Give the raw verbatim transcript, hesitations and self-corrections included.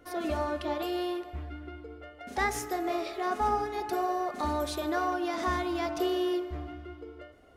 یا کریم، دست مهربان تو آشنای هر یتیم.